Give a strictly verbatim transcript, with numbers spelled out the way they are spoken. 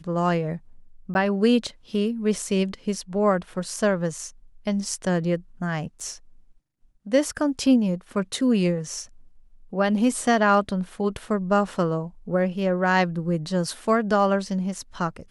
lawyer, by which he received his board for service and studied nights. This continued for two years. When he set out on foot for Buffalo, where he arrived with just four dollars in his pocket,